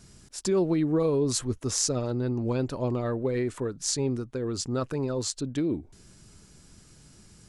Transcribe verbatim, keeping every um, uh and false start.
Still we rose with the sun and went on our way, for it seemed that there was nothing else to do.